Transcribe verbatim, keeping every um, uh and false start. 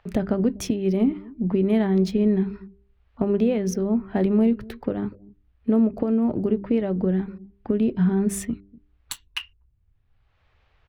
Omutaka gutiire gwine erangi ina omuri ezo harimu erikutukura n'omukono gurikwiragura guri ahansi.